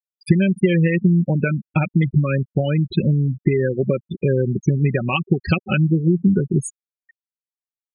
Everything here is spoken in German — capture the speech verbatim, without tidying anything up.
finanziell helfen. Und dann hat mich mein Freund, der Robert, äh, beziehungsweise der Marco Krapp angerufen. Das ist